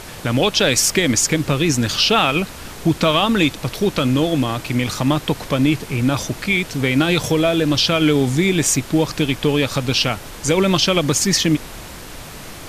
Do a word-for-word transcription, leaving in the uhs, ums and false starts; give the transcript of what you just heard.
למרות שההסכם, הסכם פריז, נכשל, הוא תרם להתפתחות הנורמה כי מלחמה תוקפנית אינה חוקית ואינה יכולה למשל להוביל לסיפוח טריטוריה חדשה. זהו למשל הבסיס ש...